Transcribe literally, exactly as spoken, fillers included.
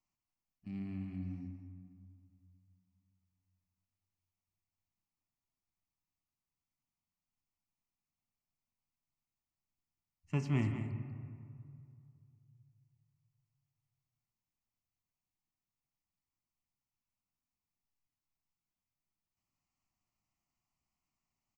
うーん。सच में?